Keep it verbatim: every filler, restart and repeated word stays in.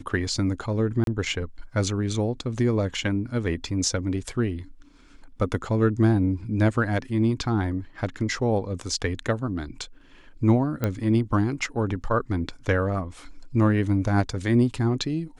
increase in the colored membership as a result of the election of eighteen seventy-three, but the colored men never at any time had control of the state government, nor of any branch or department thereof, nor even that of any county